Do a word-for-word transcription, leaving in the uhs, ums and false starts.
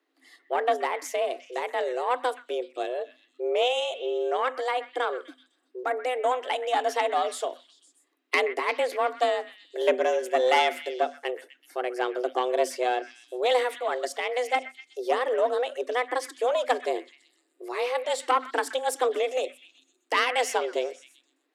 What does that say? That a lot of people may not like Trump, but they don't like the other side also. And that is what the liberals, the left, the and for example the Congress here will have to understand is that यार लोग हमें इतना trust क्यों नहीं करते हैं? Why have they stopped trusting us completely? That is something